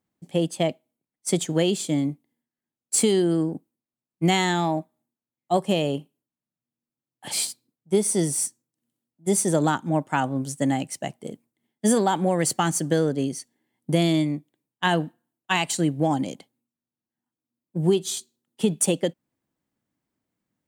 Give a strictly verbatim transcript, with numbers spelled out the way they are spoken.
paycheck situation to now, okay, this is this is a lot more problems than I expected. This is a lot more responsibilities than I I actually wanted, which could take a